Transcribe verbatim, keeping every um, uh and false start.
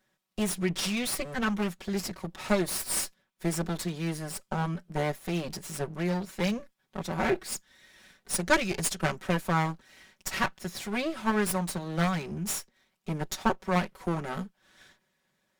is reducing the number of political posts visible to users on their feed. This is a real thing, not a hoax. So go to your Instagram profile, tap the three horizontal lines in the top right corner,